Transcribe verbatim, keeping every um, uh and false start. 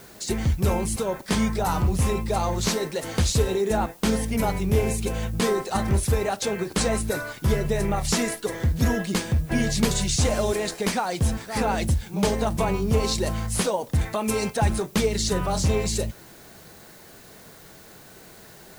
Non-stop klika, muzyka, osiedle, szczery rap plus klimaty miejskie, byt, atmosfera ciągłych przestępstw. Jeden ma wszystko, drugi bić musi się o resztkę. Hajc, hajc, moda pani nieźle. Stop, pamiętaj co pierwsze, ważniejsze.